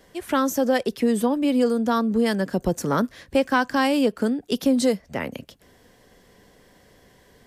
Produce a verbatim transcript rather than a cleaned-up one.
Fransa'da iki yüz on bir yılından bu yana kapatılan P K K'ya yakın ikinci dernek.